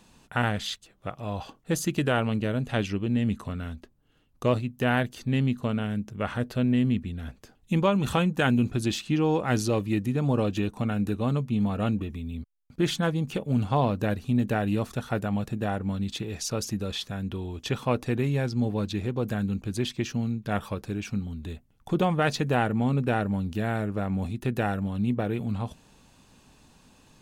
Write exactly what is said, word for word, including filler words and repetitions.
اشک و آه، حسی که درمانگران تجربه نمی کنند. گاهی درک نمی کنند و حتی نمی بینند. این بار میخوایم دندون پزشکی رو از زاویه دید مراجعه کنندگان و بیماران ببینیم. بشنویم که اونها در حین دریافت خدمات درمانی چه احساسی داشتند و چه خاطره‌ای از مواجهه با دندون پزشکشون در خاطرشون مونده. کدام وجه درمان و درمانگر و محیط درمانی برای اونها